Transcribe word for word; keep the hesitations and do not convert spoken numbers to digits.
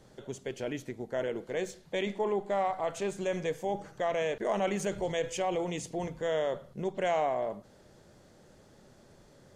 cu specialiștii cu care lucrez, pericolul ca acest lemn de foc, care pe o analiză comercială unii spun că nu prea